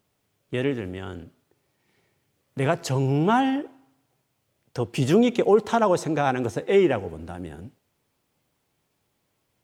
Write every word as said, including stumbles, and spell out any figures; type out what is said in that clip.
예를 들면 내가 정말 더 비중 있게 옳다라고 생각하는 것을 A라고 본다면